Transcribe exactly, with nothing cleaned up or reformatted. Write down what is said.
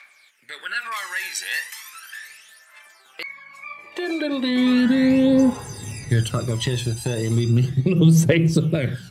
But whenever I raise it... It... Your attack got changed for thirty and leave me no safe alone.